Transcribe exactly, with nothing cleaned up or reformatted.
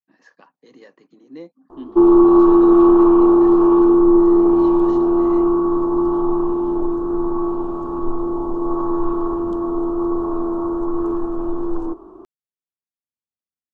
ですか、エリア的にね。うん。